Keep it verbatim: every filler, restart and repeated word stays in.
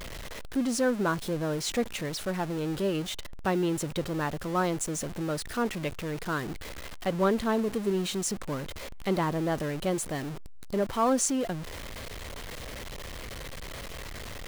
who deserve Machiavelli's strictures for having engaged, by means of diplomatic alliances of the most contradictory kind, at one time with the Venetian support, and at another against them, in a policy of